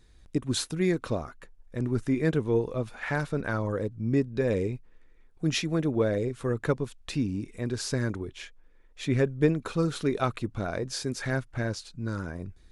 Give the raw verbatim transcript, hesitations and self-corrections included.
It was three o'clock, and with the interval of half an hour at midday, when she went away for a cup of tea and a sandwich. She had been closely occupied since half-past nine.